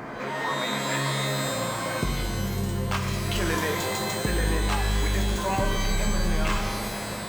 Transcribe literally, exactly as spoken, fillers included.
Killing it, killing it. We just a motherfucking Eminem.